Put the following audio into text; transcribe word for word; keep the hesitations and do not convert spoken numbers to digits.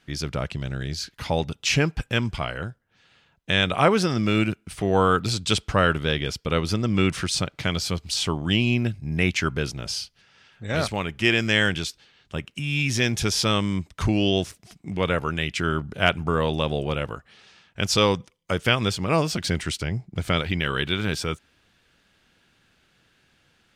of documentaries called Chimp Empire. And I was in the mood for, this is just prior to Vegas, but I was in the mood for some, kind of some serene nature business. Yeah. I just want to get in there and just like ease into some cool, whatever, nature, Attenborough level, whatever. And so I found this and went, oh, this looks interesting. I found out he narrated it. And I said,